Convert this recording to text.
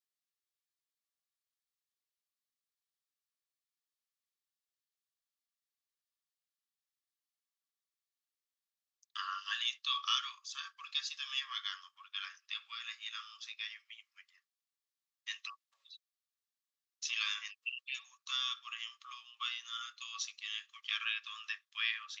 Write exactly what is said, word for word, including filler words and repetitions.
Ah, listo. Aro, ¿sabes por qué así también es bacano? Porque la gente puede elegir la música ellos mismos ya. Entonces, si la gente le gusta, por ejemplo, un vallenato, o si quieren escuchar reggaetón después, o si